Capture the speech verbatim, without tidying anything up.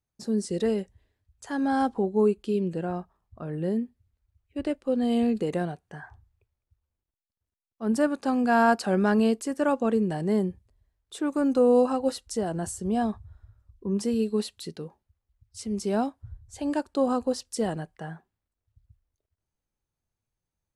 손실을 차마 보고 있기 힘들어 얼른 휴대폰을 내려놨다. 언제부턴가 절망에 찌들어버린 나는 출근도 하고 싶지 않았으며 움직이고 싶지도, 심지어 생각도 하고 싶지 않았다.